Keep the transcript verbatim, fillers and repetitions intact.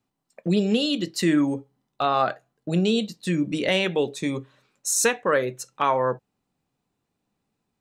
we need to uh, we need to be able to separate our